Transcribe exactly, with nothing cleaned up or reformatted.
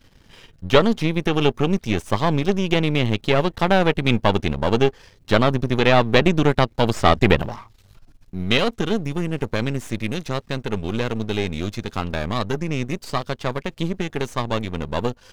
ජන ජීවිතවල ප්‍රමිතිය සහ මිලදී ගැනීමේ හැකියාව කඩා වැටෙමින් පවතින බවද ජනාධිපතිවරයා වැඩි දුරටත් පවසා තිබෙනවා. මේ අතර දිවයිනට පැමිණ සිටින ජාත්‍යන්තර මුල්‍ය අරමුදලේ නියෝජිත කණ්ඩායම අද දිනේදීත් සාකච්ඡාවට කිහිපයකට සහභාගී වන බව